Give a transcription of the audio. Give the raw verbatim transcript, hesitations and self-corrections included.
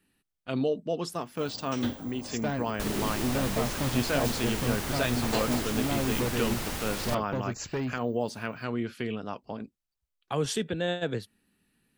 And what what was that first time meeting Stan, Brian like? Did you say obviously you know presenting some work to them that you've done for the first time? Like, how was how how were you feeling at that point? I was super nervous